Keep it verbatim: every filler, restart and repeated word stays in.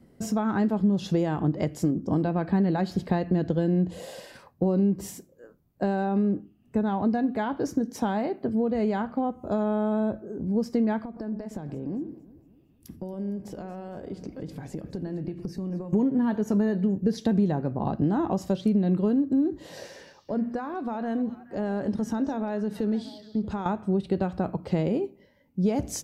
Es war einfach nur schwer und ätzend und da war keine Leichtigkeit mehr drin. Und ähm, genau, und dann gab es eine Zeit, wo der Jakob, äh, wo es dem Jakob dann besser ging. Und äh, ich, ich weiß nicht, ob du deine Depression überwunden hattest, aber du bist stabiler geworden, ne? Aus verschiedenen Gründen. Und da war dann äh, interessanterweise für mich ein Part, wo ich gedacht habe, okay, jetzt